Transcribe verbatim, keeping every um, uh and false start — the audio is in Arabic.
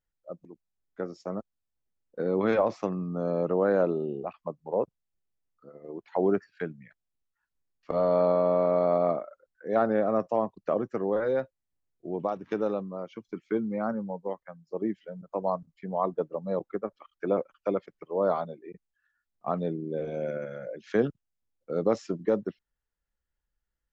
قبله كذا سنة. آه، وهي أصلا آه، رواية لأحمد مراد، آه، وتحولت لفيلم يعني. ف يعني أنا طبعا كنت قريت الرواية، وبعد كده لما شفت الفيلم يعني الموضوع كان ظريف، لأن طبعا في معالجة درامية وكده، فاختلاف اختلفت الرواية عن الإيه، عن ال- آه، الفيلم. آه، بس بجد